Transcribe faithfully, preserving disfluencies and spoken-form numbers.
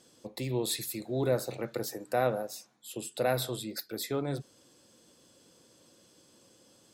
motivos y figuras representadas, sus trazos y expresiones